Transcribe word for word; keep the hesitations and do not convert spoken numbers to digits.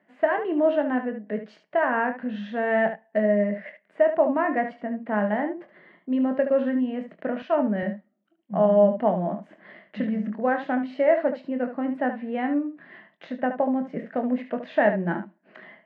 Czasami może nawet być tak, że y, chce pomagać ten talent, mimo tego, że nie jest proszony o pomoc. Czyli zgłaszam się, choć nie do końca wiem, czy ta pomoc jest komuś potrzebna.